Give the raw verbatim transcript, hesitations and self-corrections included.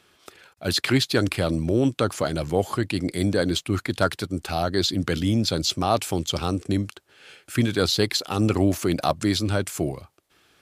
Als Christian Kern Montag vor einer Woche gegen Ende eines durchgetakteten Tages in Berlin sein Smartphone zur Hand nimmt, findet er sechs Anrufe in Abwesenheit vor.